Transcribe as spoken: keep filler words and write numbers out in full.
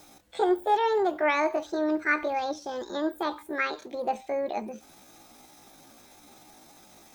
Considering the growth of human population, insects might be the food of the